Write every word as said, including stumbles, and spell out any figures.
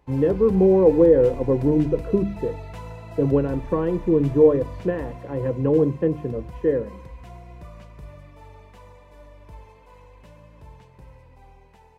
never more aware of a room's acoustics than when I'm trying to enjoy a snack I have no intention of sharing.